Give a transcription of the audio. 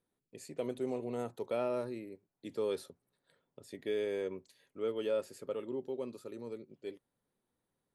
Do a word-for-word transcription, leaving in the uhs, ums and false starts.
Y sí, también tuvimos algunas tocadas y, y todo eso. Así que mm, luego ya se separó el grupo cuando salimos del, del